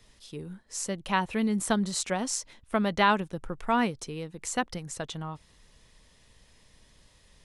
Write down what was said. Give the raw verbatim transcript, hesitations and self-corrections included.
"You," said Catherine in some distress, from a doubt of the propriety of accepting such an offer.